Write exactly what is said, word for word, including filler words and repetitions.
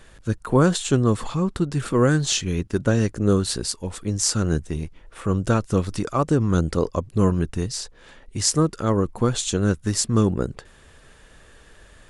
The question of how to differentiate the diagnosis of insanity from that of the other mental abnormities is not our question at this moment.